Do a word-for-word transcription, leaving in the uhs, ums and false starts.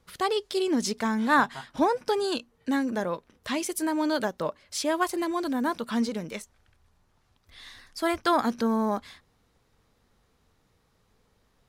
ふたりっきりの時間が本当になんだろう大切なものだと、幸せなものだなと感じるんです。それとあと